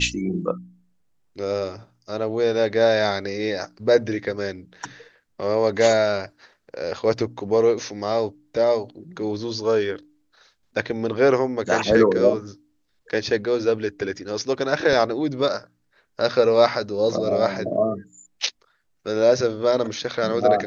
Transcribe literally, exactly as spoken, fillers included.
عشرين بقى. آه انا ابويا ده جه يعني ايه بدري كمان. هو جه اخواته الكبار وقفوا معاه وبتاع وجوزوه صغير، لكن من غيرهم ما ده كانش حلو ده. هيتجوز. كانش هيتجوز قبل التلاتين، اصله كان اخر عنقود بقى، اخر واحد واصغر واحد. آه. للاسف بقى انا مش اخر عنقود، انا آه.